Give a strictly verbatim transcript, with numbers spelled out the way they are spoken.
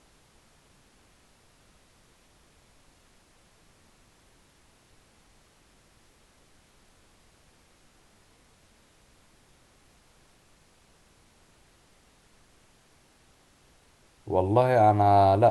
والله انا لا